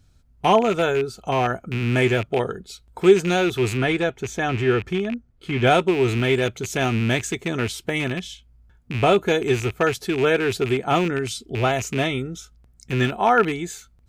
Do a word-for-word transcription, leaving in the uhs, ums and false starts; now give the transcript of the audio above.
All of those are made-up words. Quiznos was made up to sound European. Qdoba was made up to sound Mexican or Spanish. Boca is the first two letters of the owner's last names. And then Arby's